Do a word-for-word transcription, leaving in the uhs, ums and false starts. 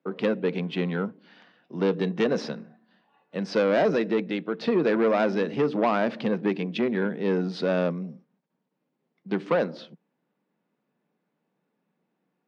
or Kenneth Bicking Junior, lived in Denison. And so as they dig deeper, too, they realize that his wife, Kenneth Bicking Junior, is, um, they're friends